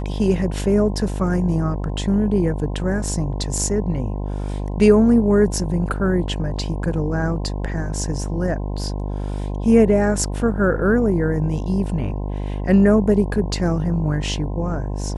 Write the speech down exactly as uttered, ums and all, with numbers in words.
he had failed to find the opportunity of addressing to Sydney the only words of encouragement he could allow to pass his lips. He had asked for her earlier in the evening, and nobody could tell him where she was.